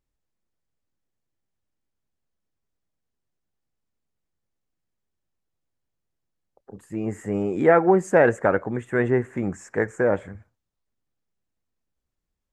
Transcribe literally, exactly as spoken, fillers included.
Sim, sim. E algumas séries, cara, como Stranger Things, o que é que você acha?